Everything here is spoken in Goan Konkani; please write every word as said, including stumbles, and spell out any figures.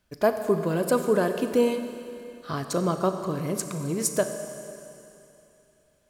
भारतांत फुटबॉलाचो फुडार कितें हाचो म्हाका खरेंच भंय दिसता.